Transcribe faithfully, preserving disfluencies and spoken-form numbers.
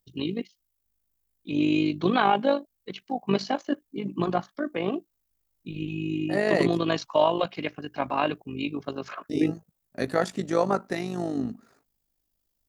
níveis. E do nada, eu, tipo, comecei a ser- mandar super bem. E todo É, mundo na escola queria fazer trabalho comigo, fazer as coisas. sim. É que eu acho que idioma tem um.